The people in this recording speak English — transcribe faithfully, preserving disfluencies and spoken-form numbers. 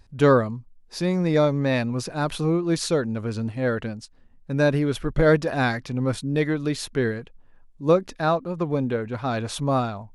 Durham, seeing the young man, was absolutely certain of his inheritance, and that he was prepared to act in a most niggardly spirit, looked out of the window to hide a smile.